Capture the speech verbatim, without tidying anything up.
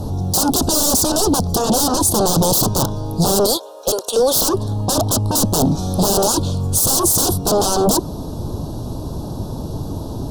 इनकी प्रयासों ने बैक्टीरिया में समावेश था, यानी इंक्लूजन और एक्वापन, यानी सेंस ऑफ कमांड